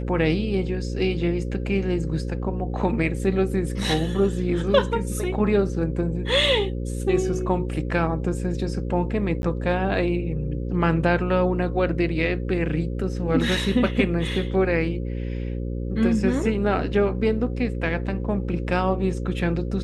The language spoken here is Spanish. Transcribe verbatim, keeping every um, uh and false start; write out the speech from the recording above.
por ahí ellos, eh, yo he visto que les gusta como comerse los escombros y eso es que es muy Sí, curioso, entonces eso es sí. complicado. Entonces yo supongo que me toca eh, mandarlo a una guardería de perritos o algo así para que no esté por ahí. Entonces Ujú. sí, no, yo viendo que está tan complicado y escuchando tus